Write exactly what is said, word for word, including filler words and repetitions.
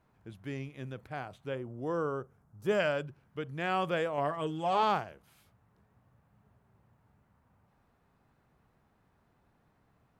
as being in the past. They were dead, but now they are alive.